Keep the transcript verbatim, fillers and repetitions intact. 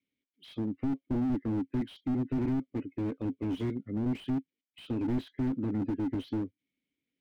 Se'n fa públic el text íntegre perquè el present anunci servisca de notificació.